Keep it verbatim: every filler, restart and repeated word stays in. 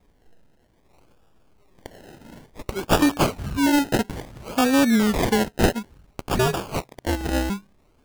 включить мультик холодное сердце.